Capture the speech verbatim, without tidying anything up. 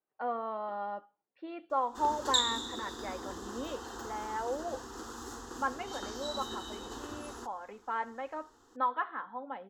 เอ่อ พี่จองห้องมาขนาดใหญ่กว่านี้ แล้วมันไม่เหมือนในรูปอะค่ะ พอดีพี่ขอ refund ไม่ก็น้องก็หาห้องใหม่จ